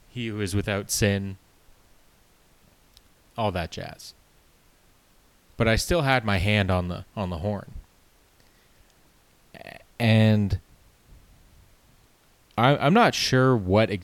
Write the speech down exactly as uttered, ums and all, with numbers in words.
he who is without sin, all that jazz. But I still had my hand on the on the horn. And I, I'm not sure what